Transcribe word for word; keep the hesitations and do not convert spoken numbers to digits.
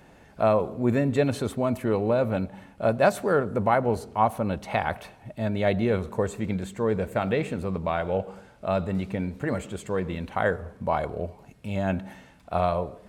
Uh, within Genesis one through eleven, uh, that's where the Bible's often attacked. And the idea, of course, if you can destroy the foundations of the Bible, uh, then you can pretty much destroy the entire Bible. And uh,